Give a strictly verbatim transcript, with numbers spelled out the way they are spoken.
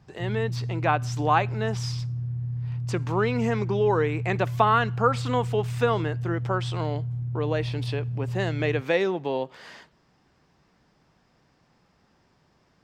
image and God's likeness, to bring him glory, and to find personal fulfillment through a personal relationship with him made available